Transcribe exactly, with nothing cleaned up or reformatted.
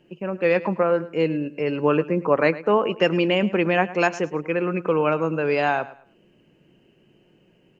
dijeron que había comprado el, el boleto incorrecto y terminé en primera clase porque era el único lugar donde había